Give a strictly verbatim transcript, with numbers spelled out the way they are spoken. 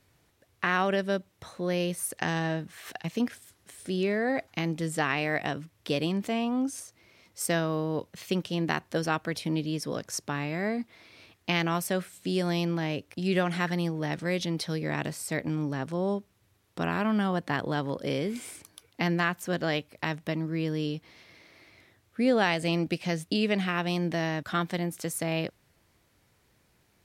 out of a place of, I think, fear and desire of getting things. So thinking that those opportunities will expire, and also feeling like you don't have any leverage until you're at a certain level, but I don't know what that level is. And that's what like I've been really realizing, because even having the confidence to say,